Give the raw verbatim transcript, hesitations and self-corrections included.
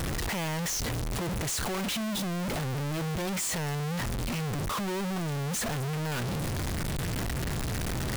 passed with the scorching heat of the midday sun and the cool winds of the night.